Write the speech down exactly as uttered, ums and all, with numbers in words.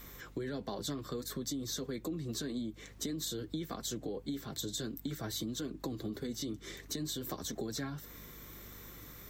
围绕保障和促进社会公平正义，坚持依法治国、依法执政、依法行政，共同推进，坚持法治国家。